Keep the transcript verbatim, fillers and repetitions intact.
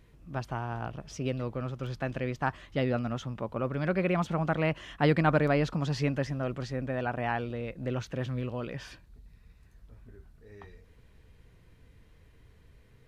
va a estar siguiendo con nosotros esta entrevista y ayudándonos un poco. Lo primero que queríamos preguntarle a Joaquín Aperribay es cómo se siente siendo el presidente de la Real de, de los tres mil goles.